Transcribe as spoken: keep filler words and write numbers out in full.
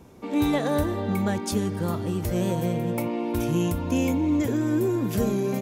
Lỡ mà trời gọi về thì tiên nữ về.